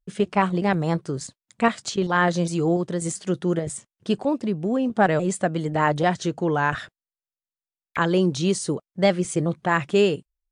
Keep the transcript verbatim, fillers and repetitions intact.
ficar ligamentos, cartilagens e outras estruturas, que contribuem para a estabilidade articular. Além disso, deve-se notar que